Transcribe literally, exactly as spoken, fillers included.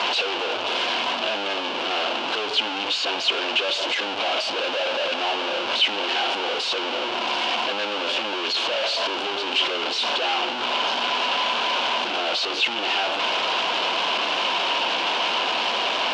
table and then uh, go through each sensor and adjust the trim pot so that I got about a nominal three and a half volt signal. And then when the finger is flexed, the voltage goes down. Uh, so three and a half